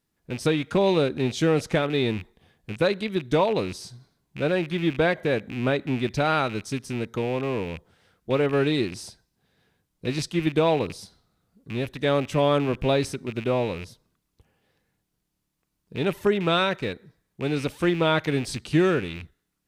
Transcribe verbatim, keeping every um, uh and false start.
And so you call the insurance company, and if they give you dollars, they don't give you back that mating guitar that sits in the corner or whatever it is. They just give you dollars, and you have to go and try and replace it with the dollars. In a free market, when there's a free market in security,